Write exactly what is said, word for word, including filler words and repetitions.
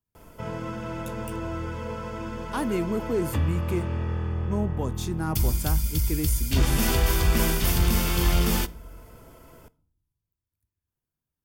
A na-enwekwa ezumike n'ụbọchị na-abọta ekeresimesi.